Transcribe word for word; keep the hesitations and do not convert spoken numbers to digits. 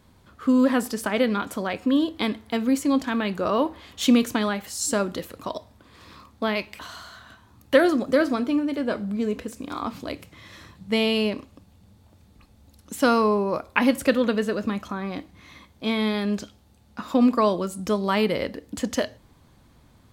who has decided not to like me, and every single time I go, she makes my life so difficult. Like, there was, there was one thing that they did that really pissed me off. Like, they, so I had scheduled a visit with my client, and homegirl was delighted to, to